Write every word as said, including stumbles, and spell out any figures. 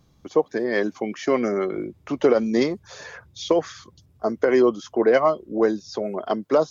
sorte, hein, elle fonctionne toute l'année, sauf en période scolaire où elles sont en place